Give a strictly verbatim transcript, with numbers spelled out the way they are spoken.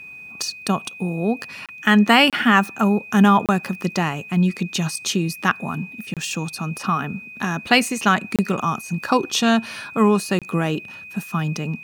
dot org, and they have a, an artwork of the day, and you could just choose that one if you're short on time. Uh, places like Google Arts and Culture are also great for finding